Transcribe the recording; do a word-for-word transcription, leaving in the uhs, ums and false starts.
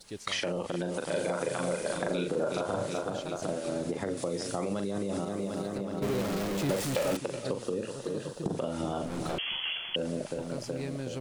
شغل دي حاجة كويسة عموما يعني يعني يعني سوفت وير. Pokazujemy, że